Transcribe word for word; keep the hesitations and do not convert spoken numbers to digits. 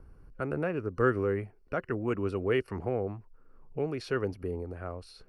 On the night of the burglary, Doctor Wood was away from home, only servants being in the house.